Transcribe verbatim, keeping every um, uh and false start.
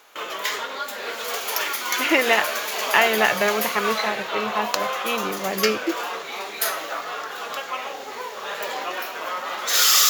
لأ، أيوه لأ، ده أنا متحمسة أعرف إيه اللي حصل، احكِ لي وبعدين؟